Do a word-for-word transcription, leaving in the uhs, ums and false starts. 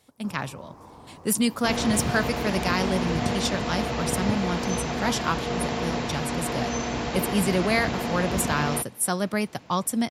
and casual. This new collection is perfect for the guy living the t-shirt life or someone wanting some fresh options that feel just as good. It's easy to wear, affordable styles that celebrate the ultimate